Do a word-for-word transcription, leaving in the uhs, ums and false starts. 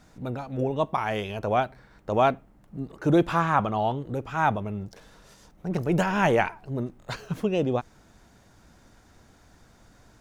มันก็มูนก็ไปอย่างเงี้ยแต่ว่าแต่ว่าคือด้วยภาพอะน้องด้วยภาพอะมันมันยังไม่ได้อ่ะมันพูดไงดีวะ